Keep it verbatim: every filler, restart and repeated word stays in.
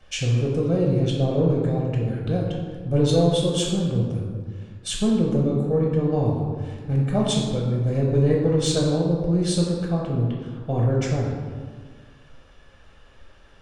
showed that the lady has not only gone into their debt, but has also swindled them, swindled them according to law, and consequently they have been able to set all the police of the continent on her track.